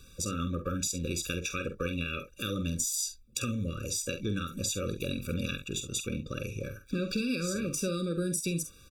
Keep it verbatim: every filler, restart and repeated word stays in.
on Elmer Bernstein that he's got to try to bring out elements tone-wise that you're not necessarily getting from the actors of the screenplay here. Okay, all so. right. So Elmer Bernstein's